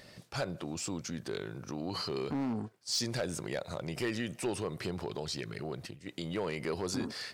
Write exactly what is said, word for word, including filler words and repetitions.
判读数据的人如何，嗯，心态是怎么样哈？你可以去做出很偏颇的东西也没问题，去引用一个，或是